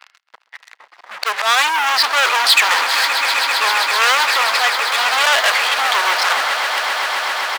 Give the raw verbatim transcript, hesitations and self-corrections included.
Divine Musical Instruments in the World's Encyclopedia of Hinduism.